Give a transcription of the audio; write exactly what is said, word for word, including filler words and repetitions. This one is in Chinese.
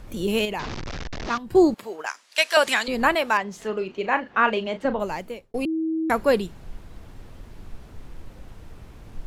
伫迄啦，人瀑布啦。结果听见咱的万事类伫咱阿玲的节目内底，为超过你。